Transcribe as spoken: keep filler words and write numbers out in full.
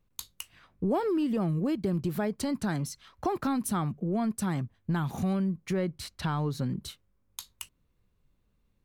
one million wey dem divide ten times come count am one time na hundred thousand.